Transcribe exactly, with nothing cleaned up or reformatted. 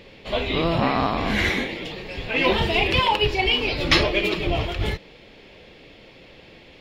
बैठ जाओ, अभी चलेंगे।